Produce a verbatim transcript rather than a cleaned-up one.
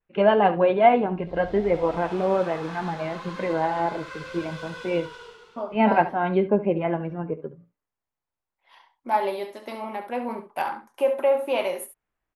queda la huella y aunque trates de borrarlo de alguna manera siempre va a resurgir. Entonces, tienes Total. razón, yo escogería lo mismo que tú. Vale, yo te tengo una pregunta. ¿Qué prefieres?